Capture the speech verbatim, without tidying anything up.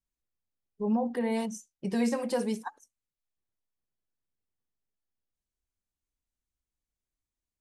¿Cómo crees? ¿Y tuviste muchas vistas?